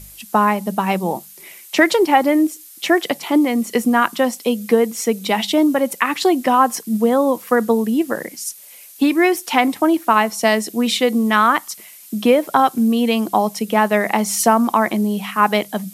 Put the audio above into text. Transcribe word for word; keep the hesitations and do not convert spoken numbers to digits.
by the Bible. Church attendance, church attendance is not just a good suggestion, but it's actually God's will for believers. Hebrews ten twenty-five says we should not give up meeting altogether as some are in the habit of